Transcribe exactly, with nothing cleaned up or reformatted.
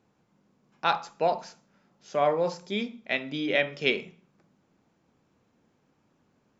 Artbox Swarovski and D M K